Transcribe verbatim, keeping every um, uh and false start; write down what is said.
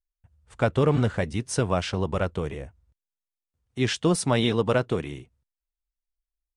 в котором находится ваша лаборатория. И что с моей лабораторией?